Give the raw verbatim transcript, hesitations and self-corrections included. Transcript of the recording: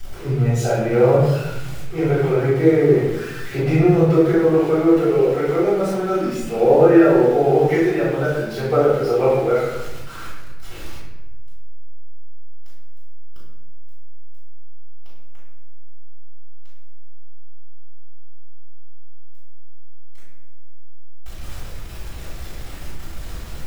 Y me salió, y recordé que, que tiene un montón que no lo juego, pero ¿recuerdas más o menos la historia o, o qué te llamó la atención para empezarlo a jugar?